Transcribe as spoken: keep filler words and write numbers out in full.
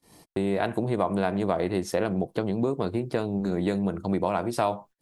Thì anh cũng hy vọng làm như vậy thì sẽ là một trong những bước mà khiến cho người dân mình không bị bỏ lại phía sau.